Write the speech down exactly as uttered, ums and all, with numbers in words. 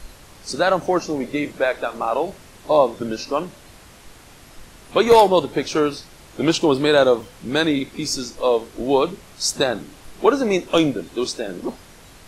So that, unfortunately, we gave back that model of the Mishkan. But you all know the pictures. The Mishkan was made out of many pieces of wood, standing. What does it mean, oimdim, they were standing?